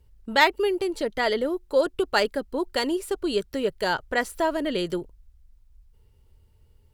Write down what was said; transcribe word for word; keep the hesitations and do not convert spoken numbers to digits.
Badminton చట్టాలలో court పైకప్పు కనీసపు ఎత్తు యొక్క ప్రస్తావన లేదు.